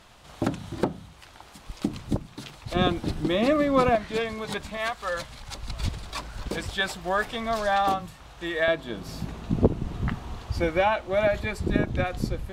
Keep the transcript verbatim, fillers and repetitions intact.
And mainly what I'm doing with the tamper is just working around the edges. So that, what I just did, that's sufficient.